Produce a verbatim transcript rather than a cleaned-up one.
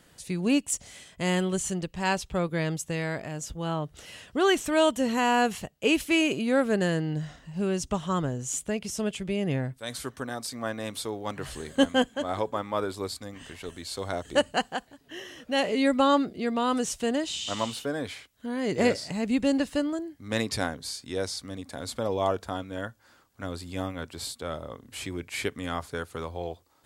few weeks and listen to past programs there as well. Really thrilled to have Afi Järvinen, who is Bahamas. Thank you so much for being here. Thanks for pronouncing my name so wonderfully. I hope my mother's listening because she'll be so happy. Now, your mom, your mom is Finnish? My mom's Finnish. All right. Yes. H- have you been to Finland? Many times. Yes, many times. I spent a lot of time there when I was young. I just uh, she would ship me off there for the whole